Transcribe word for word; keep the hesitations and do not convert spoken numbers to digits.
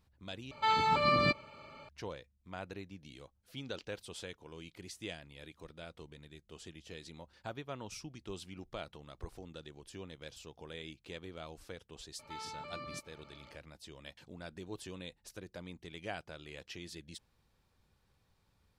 Maria, cioè Madre di Dio. Fin dal terzo secolo i cristiani, ha ricordato Benedetto sedicesimo, avevano subito sviluppato una profonda devozione verso colei che aveva offerto se stessa al mistero dell'incarnazione, una devozione strettamente legata alle accese dis-